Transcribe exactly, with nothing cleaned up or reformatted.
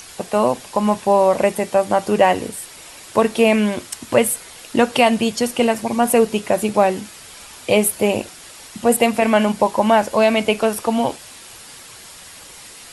todo como por recetas naturales, porque mm, pues lo que han dicho es que las farmacéuticas igual, este, pues te enferman un poco más. Obviamente hay cosas como